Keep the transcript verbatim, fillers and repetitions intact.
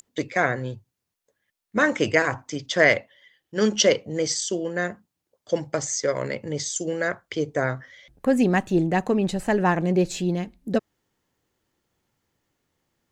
i cani, ma anche i gatti, cioè non c'è nessuna compassione, nessuna pietà. Così Matilda comincia a salvarne decine.